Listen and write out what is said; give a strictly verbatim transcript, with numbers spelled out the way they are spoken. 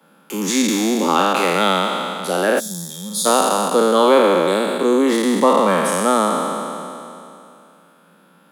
तुजी धूव भायर घेना जाल्यार दिवसा आमकां नव्या भुरग्यांक प्रवेश दिवपाक मेळचो ना.